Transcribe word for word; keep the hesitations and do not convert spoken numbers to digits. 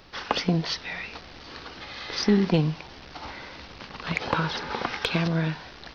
seems very soothing, like possibly a camera